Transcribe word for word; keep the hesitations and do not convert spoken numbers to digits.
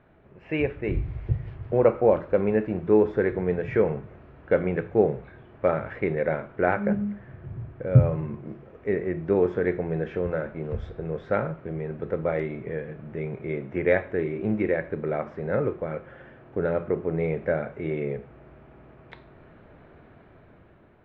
C F T, um rapport que a mina tem duas recomendações que a mina com para generar placa. Um, e, e duas recomendações aqui no, no S A. Primeiro, botar vai de direta e indireta belasting, né? O qual, quando a proponente é